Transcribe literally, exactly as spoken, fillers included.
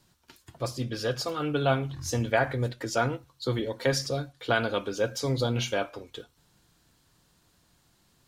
Was die Besetzung anbelangt, sind Werke mit Gesang sowie Orchester kleinerer Besetzung seine Schwerpunkte.